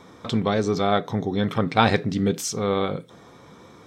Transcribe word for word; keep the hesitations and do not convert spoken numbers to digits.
Art und Weise da konkurrieren können. Klar hätten die mit äh,